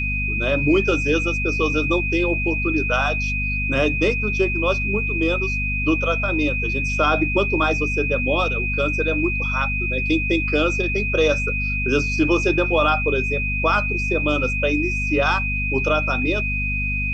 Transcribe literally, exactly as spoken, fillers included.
né? Muitas vezes as pessoas às vezes, não têm oportunidade, né, nem do diagnóstico, muito menos do tratamento. A gente sabe, quanto mais você demora, o câncer é muito rápido, né? Quem tem câncer tem pressa. Por exemplo, se você demorar, por exemplo, quatro semanas para iniciar o tratamento,